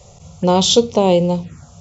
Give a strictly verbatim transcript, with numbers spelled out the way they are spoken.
наша тайна